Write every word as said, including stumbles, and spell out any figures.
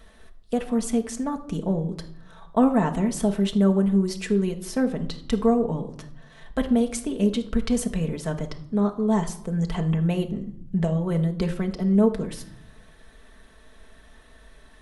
yet forsakes not the old, or rather suffers no one who is truly its servant to grow old, but makes the aged participators of it not less than the tender maiden, though in a different and nobler